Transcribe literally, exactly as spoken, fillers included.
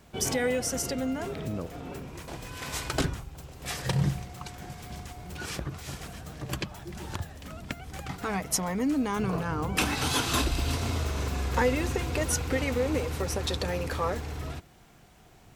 Stereo system in them? No. Alright, so I'm in the Nano now. I do think it's pretty roomy for such a tiny car.